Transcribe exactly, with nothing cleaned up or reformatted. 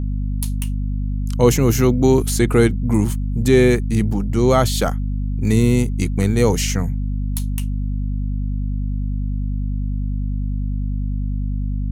Ọ̀ṣun Òṣogbo Sacred Grove jẹ́ ibùdó àṣà ní ìpínlẹ̀ Ọ̀ṣun.